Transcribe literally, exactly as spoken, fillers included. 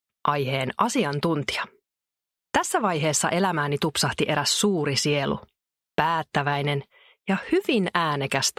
Aiheen asiantuntija. Tässä vaiheessa elämääni tupsahti eräs suuri sielu, päättäväinen ja hyvin äänekäs